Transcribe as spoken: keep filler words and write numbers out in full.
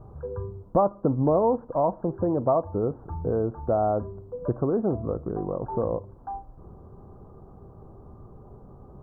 But the most awesome thing about this is that the collisions work really well. So